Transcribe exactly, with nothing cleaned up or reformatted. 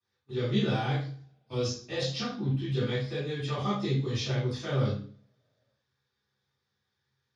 hogy a világ az ezt csak úgy tudja megtenni, hogyha a hatékonyságot feladja.